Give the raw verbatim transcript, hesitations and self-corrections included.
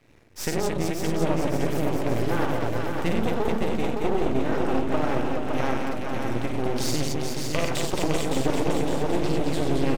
Se non si sentono tenete conto che eliminando un paio di altri corsi, è sottoposto a un